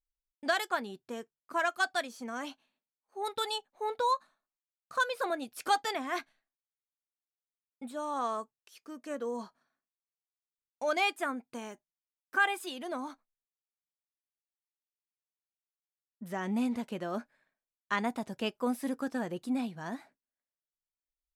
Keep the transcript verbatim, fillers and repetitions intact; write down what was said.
誰かに言ってからかったりしない？本当に本当？神様に誓ってね。じゃあ聞くけど、お姉ちゃんって彼氏いるの？残念だけど、あなたと結婚することはできないわ。